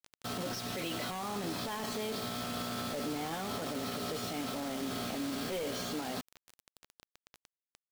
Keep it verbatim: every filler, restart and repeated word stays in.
Looks pretty calm and placid, but now we're going to put the sample in, and this, my